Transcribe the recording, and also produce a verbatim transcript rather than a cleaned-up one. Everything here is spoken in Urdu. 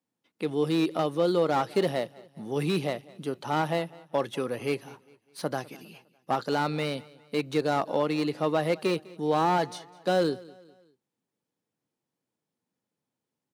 کہ وہی اول اور آخر ہے، وہی ہے جو تھا ہے اور جو رہے گا سدا کے لیے۔ پاک کلام میں ایک جگہ اور یہ لکھا ہوا ہے کہ وہ آج، کل